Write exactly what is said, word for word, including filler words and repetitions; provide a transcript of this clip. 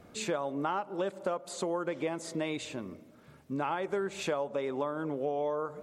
shall not lift up sword against nation, neither shall they learn war